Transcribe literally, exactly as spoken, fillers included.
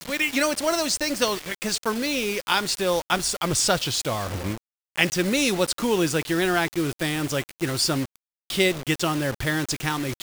You know, it's one of those things though, because for me, I'm still, I'm, I'm a, such a Star whore. And to me, what's cool is like you're interacting with fans, like, you know, some kid gets on their parents' account, they